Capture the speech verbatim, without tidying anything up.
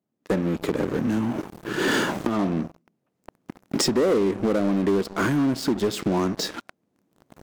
than we could ever know. Um, today, what I want to do is I honestly just want